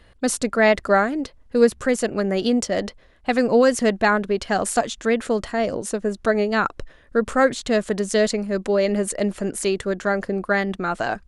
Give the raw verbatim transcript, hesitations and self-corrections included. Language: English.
Mister Gradgrind, who was present when they entered, having always heard Bounderby tell such dreadful tales of his bringing up, reproached her for deserting her boy in his infancy to a drunken grandmother.